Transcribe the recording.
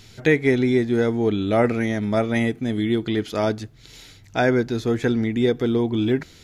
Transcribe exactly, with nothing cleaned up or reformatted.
घाटे के लिए जो है वो लड़ रहे हैं, मर रहे हैं। इतने वीडियो क्लिप्स आज आए हुए थे सोशल मीडिया पे, लोग लिट